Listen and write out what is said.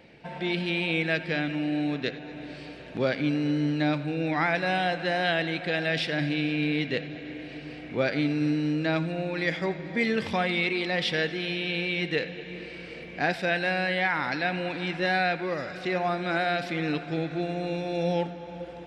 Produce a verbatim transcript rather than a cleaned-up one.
به لكنود وإنه على ذلك لشهيد وإنه لحب الخير لشديد أفلا يعلم إذا بعثر ما في القبور